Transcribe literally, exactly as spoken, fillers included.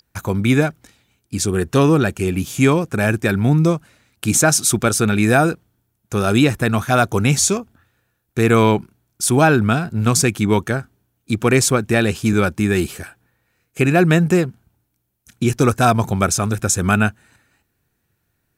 con vida y sobre todo la que eligió traerte al mundo. Quizás su personalidad todavía está enojada con eso, pero su alma no se equivoca y por eso te ha elegido a ti de hija. Generalmente, y esto lo estábamos conversando esta semana,